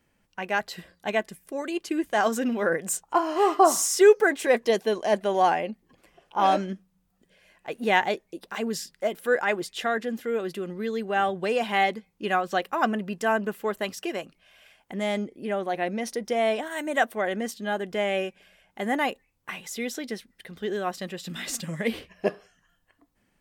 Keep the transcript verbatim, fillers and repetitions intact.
I got to I got to forty-two thousand words. Oh. Super tripped at the at the line. Um, yeah, I I was at first I was charging through. I was doing really well, way ahead. You know, I was like, oh, I'm going to be done before Thanksgiving. And then, you know, like I missed a day. Oh, I made up for it. I missed another day. And then I, I seriously just completely lost interest in my story.